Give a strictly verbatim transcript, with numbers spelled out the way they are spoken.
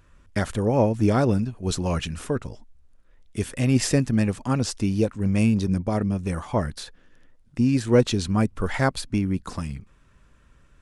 After all, the island was large and fertile. If any sentiment of honesty yet remained in the bottom of their hearts, these wretches might perhaps be reclaimed.